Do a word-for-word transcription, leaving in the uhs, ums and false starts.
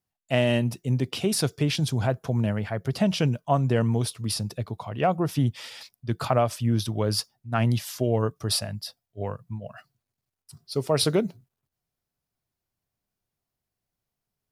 And in the case of patients who had pulmonary hypertension on their most recent echocardiography, the cutoff used was ninety-four percent or more. So far, so good?